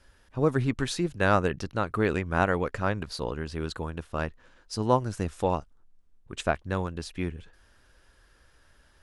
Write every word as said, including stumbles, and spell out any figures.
However, he perceived now that it did not greatly matter what kind of soldiers he was going to fight, so long as they fought, which fact no one disputed.